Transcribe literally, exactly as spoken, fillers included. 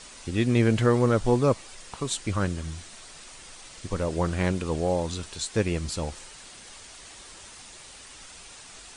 He didn't even turn when I pulled up, close behind him. He put out one hand to the wall as if to steady himself.